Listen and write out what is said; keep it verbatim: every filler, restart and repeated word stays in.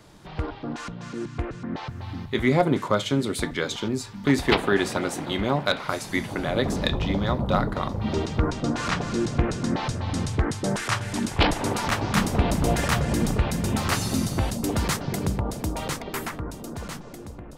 If you have any questions or suggestions, please feel free to send us an email at high speed fanatics at gmail dot com.